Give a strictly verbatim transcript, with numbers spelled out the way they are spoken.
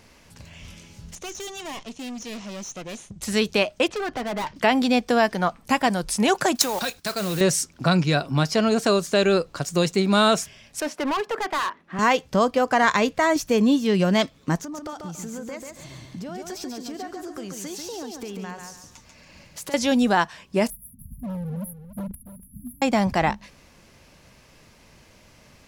スタジオには エフエムジェー 林田です。続いて越後高田雁木ネットワークの高野恒夫会長。はい、高野です。雁木や町屋の良さを伝える活動をしています。そしてもう一方、はい、東京から I ターンしてにじゅうよねん、松本美鈴です。上越市の集落づくり推進をしています。スタジオにはや会談から